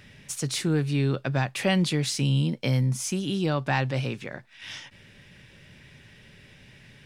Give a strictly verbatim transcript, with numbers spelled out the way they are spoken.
It's the two of you about trends you're seeing in C E O bad behavior.